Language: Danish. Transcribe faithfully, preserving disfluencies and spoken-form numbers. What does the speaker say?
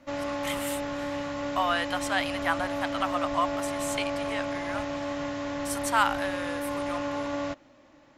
og øh, der så er en af de andre elefanter, der holder op og siger, se de her ører. Så tager øh, fru Jumbo